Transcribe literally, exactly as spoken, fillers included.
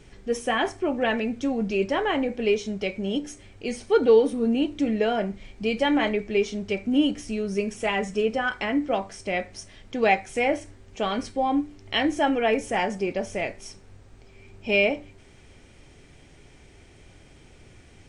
The S A S Programming two data manipulation techniques is for those who need to learn data manipulation techniques using S A S data and proc steps to access, transform and summarize S A S data sets. Here